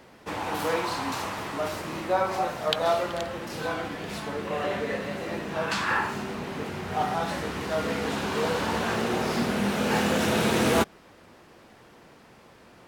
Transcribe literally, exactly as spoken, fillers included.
Must the government, our government is government is going to regulate it and help us to become